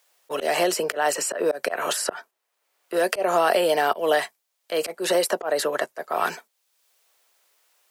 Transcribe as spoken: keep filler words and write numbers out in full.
kuulija helsinkiläisessä yökerhossa. Yökerhoa ei enää ole, eikä kyseistä parisuhdettakaan.